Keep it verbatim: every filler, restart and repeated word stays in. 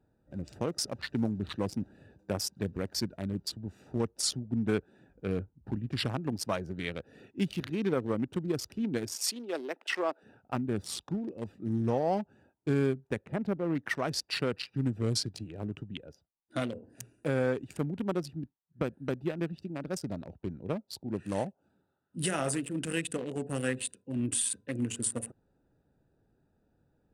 eine Volksabstimmung beschlossen, dass der Brexit eine zu bevorzugende äh, politische Handlungsweise wäre. Ich rede darüber mit Tobias Klim, der ist Senior Lecturer an der School of Law äh, der Canterbury Christ Church University. Hallo Tobias. Hallo. Äh, ich vermute mal, dass ich mit, bei, bei dir an der richtigen Adresse dann auch bin, oder? School of Law? Ja, also ich unterrichte Europarecht und englisches Verfahren.